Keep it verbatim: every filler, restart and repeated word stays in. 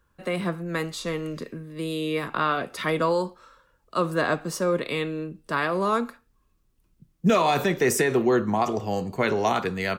They have mentioned the uh, title of the episode in dialogue. No, I think they say the word model home quite a lot in the